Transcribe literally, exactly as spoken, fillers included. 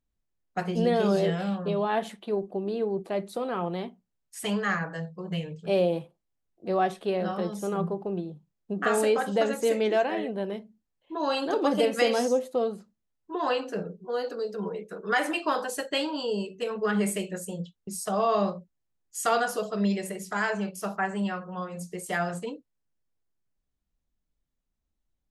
Patê de Não, eu, eu requeijão, acho que eu comi o tradicional, né? sem nada por dentro. É, eu acho que é o tradicional que Nossa. eu comi. Ah, Então você esse pode deve fazer o que ser você melhor quiser. ainda, né? Muito, Não, mas porque em deve ser mais vez. gostoso. Muito, muito, muito, muito. Mas me conta, você tem, tem alguma receita assim, tipo, que só, só na sua família vocês fazem, ou que só fazem em algum momento especial assim?